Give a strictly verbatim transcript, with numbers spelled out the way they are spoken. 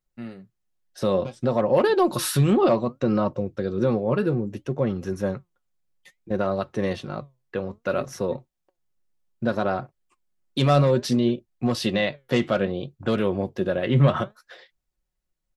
うん。そう。だから、あれなんかすんごい上がってんなと思ったけど、でもあれでもビットコイン全然値段上がってねえしなって思ったら、そう。だから、今のうちに、もしね、ペイパルにドルを持ってたら、今、